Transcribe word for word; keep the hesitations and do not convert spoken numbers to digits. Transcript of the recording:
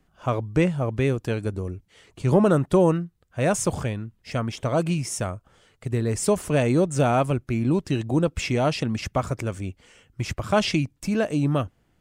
הרבה הרבה יותר גדול. כי רומן אנטון היה סוכן שהמשטרה גייסה כדי לאסוף ראיות זהב על פעילות ארגון הפשיעה של משפחת לוי, משפחה שהטילה אימה